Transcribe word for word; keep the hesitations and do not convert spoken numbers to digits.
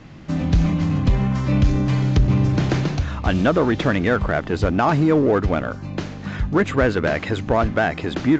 Another returning aircraft is a Nahi Award winner. Rich Rezabek has brought back his beautiful